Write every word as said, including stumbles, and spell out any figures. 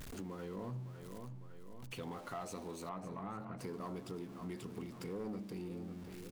Maior, maior, maior, que é uma casa rosada lá, catedral metropolitana, tem